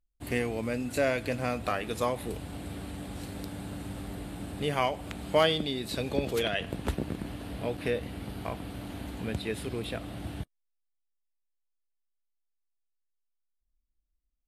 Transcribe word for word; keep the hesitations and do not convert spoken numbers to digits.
OK， 我们再跟他打一个招呼。你好，欢迎你成功回来。OK， 好，我们结束录像。